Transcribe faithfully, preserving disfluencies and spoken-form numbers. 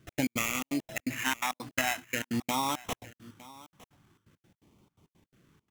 command and how that they're not